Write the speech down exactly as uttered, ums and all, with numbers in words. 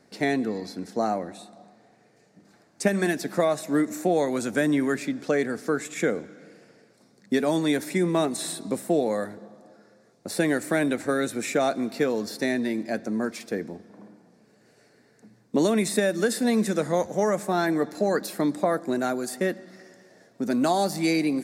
candles and flowers. Ten minutes across Route four was a venue where she'd played her first show. Yet only a few months before, a singer friend of hers was shot and killed standing at the merch table. Maloney said, listening to the horrifying reports from Parkland, I was hit with a nauseating